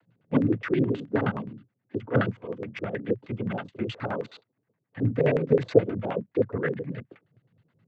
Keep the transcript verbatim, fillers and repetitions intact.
When the tree was down, his grandfather dragged it to the master's house, and there they set about decorating it.